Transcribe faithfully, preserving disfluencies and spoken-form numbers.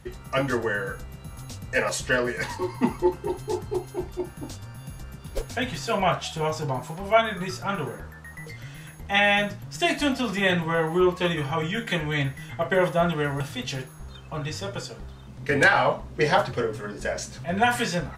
underwear in Australia. Thank you so much to Asobam for providing this underwear. And stay tuned till the end where we'll tell you how you can win a pair of the underwear we're featured on this episode. Okay, now we have to put him through the test. Enough is enough.